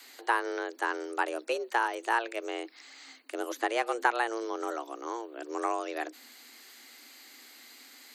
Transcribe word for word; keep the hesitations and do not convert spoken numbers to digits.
tan, tan variopinta y tal, que me, que me gustaría contarla en un monólogo, ¿no? El monólogo divertido.